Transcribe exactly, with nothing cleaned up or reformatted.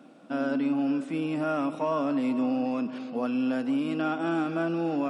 هم فيها خالدون والذين آمنوا